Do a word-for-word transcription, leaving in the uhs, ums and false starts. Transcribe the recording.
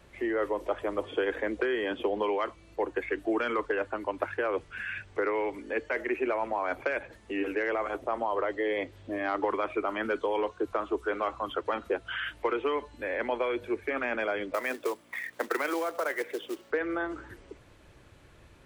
siga contagiándose gente y, en segundo lugar, porque se curen los que ya están contagiados. Pero esta crisis la vamos a vencer y el día que la venzamos habrá que eh, acordarse también de todos los que están sufriendo las consecuencias. Por eso eh, hemos dado instrucciones en el ayuntamiento, en primer lugar, para que se suspendan